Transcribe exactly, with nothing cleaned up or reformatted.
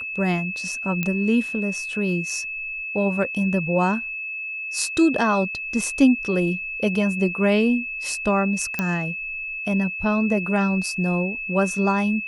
branches of the leafless trees over in the Bois stood out distinctly against the grey, stormy sky, and upon the ground snow was lying